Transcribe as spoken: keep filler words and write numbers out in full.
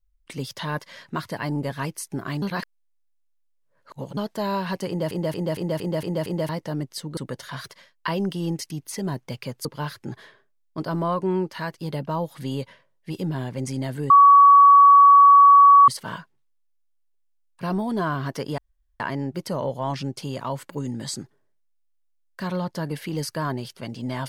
tat, machte einen gereizten Eindruck. Carlotta hatte in der in der in der in der in der in der in der Zeit damit zu betracht, eingehend die Zimmerdecke zu brachten, und am Morgen tat ihr der Bauch weh, wie immer, wenn sie nervös war. Ramona hatte ihr einen Bitterorangentee aufbrühen müssen. Carlotta gefiel es gar nicht, wenn die Nerven